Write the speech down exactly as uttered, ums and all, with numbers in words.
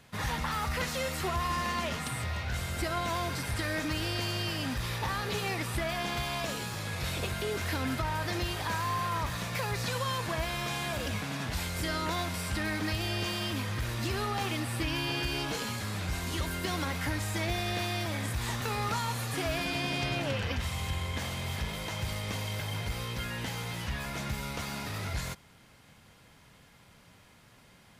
I'll curse you twice. Don't disturb me. I'm here to say, if you come bother me, I'll curse you away. Don't disturb me. You wait and see. You'll feel my curses for all to take.